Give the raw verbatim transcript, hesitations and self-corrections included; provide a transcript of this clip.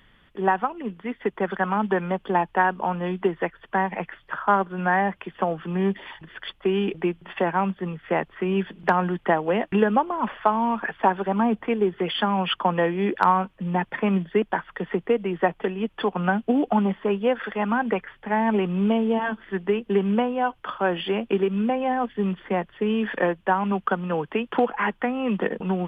L'avant-midi, c'était vraiment de mettre la table. On a eu des experts extraordinaires qui sont venus discuter des différentes initiatives dans l'Outaouais. Le moment fort, ça a vraiment été les échanges qu'on a eus en après-midi parce que c'était des ateliers tournants où on essayait vraiment d'extraire les meilleures idées, les meilleurs projets et les meilleures initiatives dans nos communautés pour atteindre nos